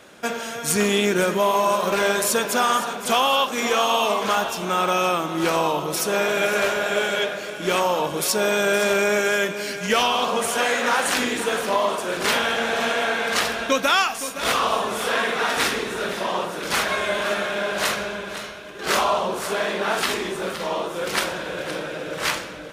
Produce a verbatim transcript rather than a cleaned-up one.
زیر بار ستم تا قیامت نرم یا حسین یا حسین یا حسین عزیز فاطمه دو دست یا حسین عزیز فاطمه یا حسین عزیز فاطمه